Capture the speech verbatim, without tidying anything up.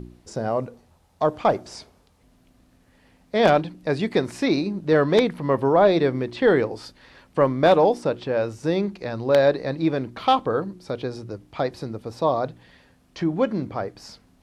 sound are pipes. And as you can see, they're made from a variety of materials, from metal such as zinc and lead and even copper, such as the pipes in the facade, to wooden pipes.